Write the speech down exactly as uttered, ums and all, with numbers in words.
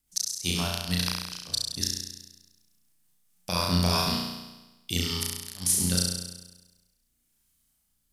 Thema mit Baden-Baden im Kampf um das